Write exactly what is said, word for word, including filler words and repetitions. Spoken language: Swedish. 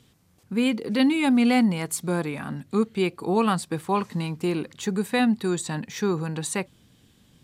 Vid det nya millenniets början uppgick Ålands befolkning till tjugofem tusen sjuhundrasex.